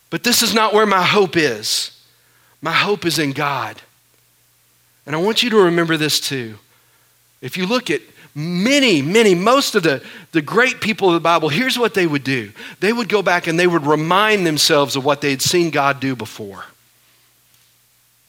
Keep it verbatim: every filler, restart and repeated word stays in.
But this is not where my hope is. My hope is in God. And I want you to remember this too. If you look at many, many, most of the, the great people of the Bible, here's what they would do. They would go back and they would remind themselves of what they had seen God do before.